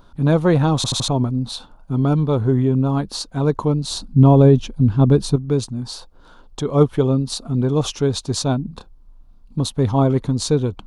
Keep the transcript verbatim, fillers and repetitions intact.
In every House of Commons, a member who unites eloquence, knowledge and habits of business to opulence and illustrious descent must be highly considered.